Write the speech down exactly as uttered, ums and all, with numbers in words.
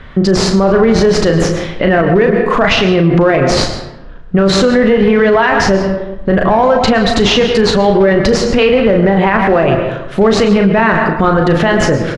to smother resistance in a rib-crushing embrace. No sooner did he relax it than all attempts to shift his hold were anticipated and met halfway, forcing him back upon the defensive.